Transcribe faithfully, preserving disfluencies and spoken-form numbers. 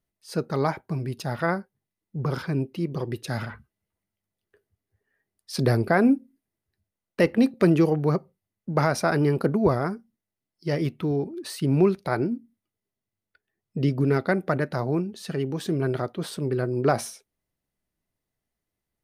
setelah pembicara berhenti berbicara. Sedangkan teknik penjuru bahasaan yang kedua, yaitu simultan, digunakan pada tahun seribu sembilan ratus sembilan belas.